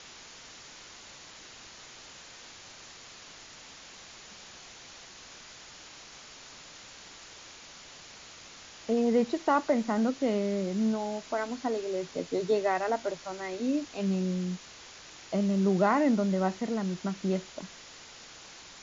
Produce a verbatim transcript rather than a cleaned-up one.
Eh, de hecho, estaba pensando que no fuéramos a la iglesia, que llegara la persona ahí en el, en el lugar en donde va a ser la misma fiesta.